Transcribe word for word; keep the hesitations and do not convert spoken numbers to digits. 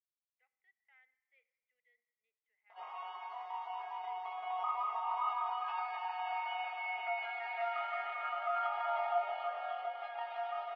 Doctor Tan said students need to have